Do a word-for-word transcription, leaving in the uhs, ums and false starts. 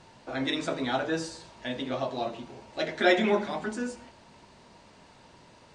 I'm getting something out of this, and I think it'll help a lot of people. Like, could I do more conferences?